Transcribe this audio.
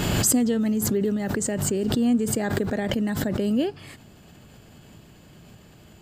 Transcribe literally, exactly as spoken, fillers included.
हैं जो मैंने इस वीडियो में आपके साथ शेयर किए हैं, जिससे आपके पराठे ना फटेंगे।